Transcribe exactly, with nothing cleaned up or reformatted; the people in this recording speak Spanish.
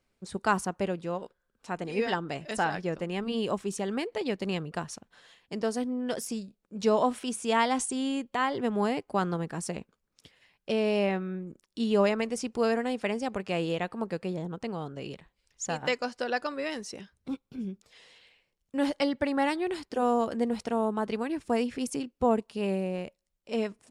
su casa, pero yo, o sea, tenía Iba, mi plan B, exacto. ¿sabes? Yo tenía mi, oficialmente yo tenía mi casa. Entonces, no, si yo oficial así, tal, me mudé cuando me casé. Eh, y obviamente sí pude ver una diferencia porque ahí era como que, ok, ya no tengo dónde ir. O sea, ¿y te costó la convivencia? El primer año nuestro, de nuestro matrimonio fue difícil porque... Eh,